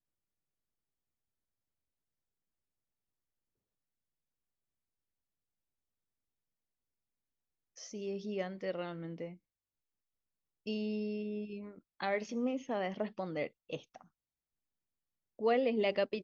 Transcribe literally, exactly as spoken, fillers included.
Sí, es gigante realmente. Y a ver si me sabes responder esta. ¿Cuál es la capital?